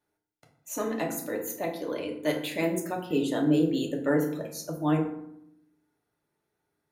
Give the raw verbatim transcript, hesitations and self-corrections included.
Some experts speculate that Transcaucasia may be the birthplace of wine.